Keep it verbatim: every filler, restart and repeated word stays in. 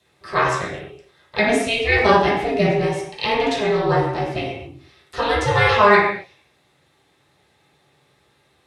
Cross-wording. I receive your love and forgiveness and eternal life by faith. Come into my heart